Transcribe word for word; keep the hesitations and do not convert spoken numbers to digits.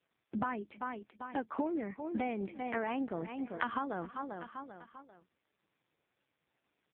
bite, bite, bite, a corner, bend, or angle, a hollow, hollow, hollow, hollow.